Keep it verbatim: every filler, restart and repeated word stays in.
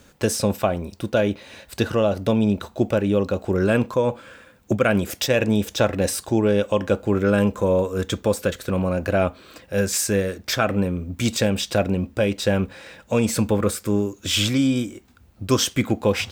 też są fajni. Tutaj w tych rolach Dominik Cooper i Olga Kurylenko, ubrani w czerni, w czarne skóry. Olga Kurylenko, czy postać, którą ona gra, z czarnym biczem, z czarnym pejczem. Oni są po prostu źli do szpiku kości.